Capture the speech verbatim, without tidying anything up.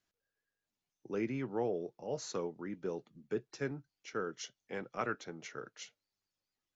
Lady Rolle also rebuilt Bitton Church and Otterton Church.